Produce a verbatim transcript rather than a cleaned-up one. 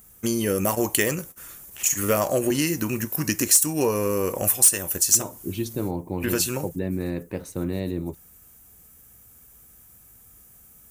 famille euh, marocaine, tu vas envoyer donc du coup des textos euh, en français en fait, c'est ça? Non, justement, quand Plus j'ai des facilement? problèmes euh, personnels, émotionnels,